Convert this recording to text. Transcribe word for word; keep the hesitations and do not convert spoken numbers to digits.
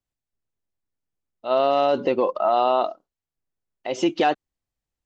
अ देखो, अ ऐसी क्या